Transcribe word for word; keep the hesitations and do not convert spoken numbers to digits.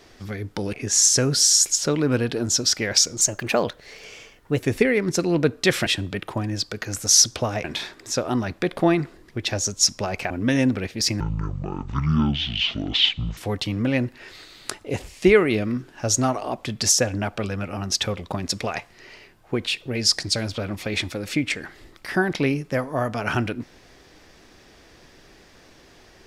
The very bullet is so, so limited and so scarce and so controlled. With Ethereum, it's a little bit different than Bitcoin is because the supply. So unlike Bitcoin, which has its supply cap one million, but if you've seen any of my videos, it's less than fourteen million. Ethereum has not opted to set an upper limit on its total coin supply, which raises concerns about inflation for the future. Currently, there are about one hundred.